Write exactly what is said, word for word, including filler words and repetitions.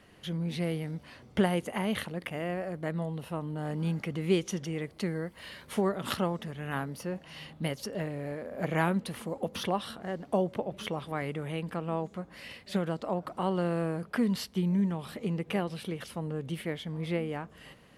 Het museum pleit eigenlijk, hè, bij monden van uh, Nienke de Wit, de directeur, voor een grotere ruimte. Met uh, ruimte voor opslag, een open opslag waar je doorheen kan lopen. Zodat ook alle kunst die nu nog in de kelders ligt van de diverse musea